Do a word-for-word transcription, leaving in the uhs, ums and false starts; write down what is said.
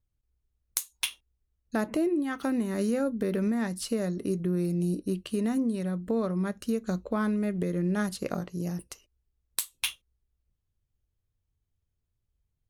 Latin nyako-ni aye obedo me acel i dwe-ni i kin anyira aboro ma tye ka kwan me bedo nac i ot yat.